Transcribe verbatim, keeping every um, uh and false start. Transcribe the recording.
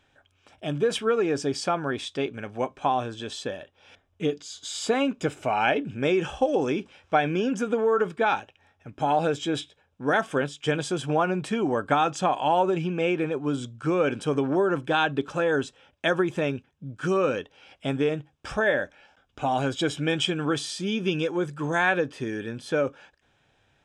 And this really is a summary statement of what Paul has just said. It's sanctified, made holy by means of the Word of God. And Paul has just referenced Genesis one and two, where God saw all that he made and it was good. And so the Word of God declares everything good. And then prayer. Paul has just mentioned receiving it with gratitude. And so